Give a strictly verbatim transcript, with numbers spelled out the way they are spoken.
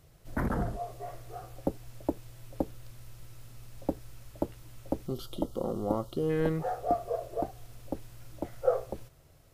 Let's keep on walking.